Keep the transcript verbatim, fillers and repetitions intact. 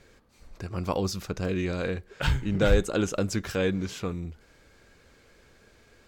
Der Mann war Außenverteidiger, ey. Ihn da jetzt alles anzukreiden, ist schon...